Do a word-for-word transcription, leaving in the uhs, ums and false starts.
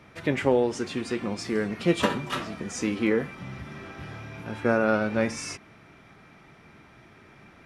Controls the two signals here in the kitchen, as you can see here. I've got a nice